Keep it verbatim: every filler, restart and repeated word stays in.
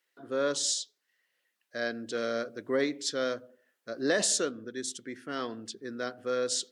verse and uh, the great uh, lesson that is to be found in that verse